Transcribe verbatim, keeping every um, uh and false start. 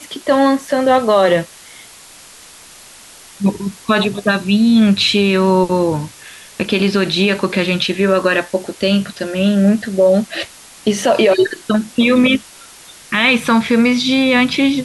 que estão lançando agora. O, o Código da Vinci, o, aquele Zodíaco que a gente viu agora há pouco tempo também, muito bom. E, só, e olha, são filmes, é, e são filmes de antes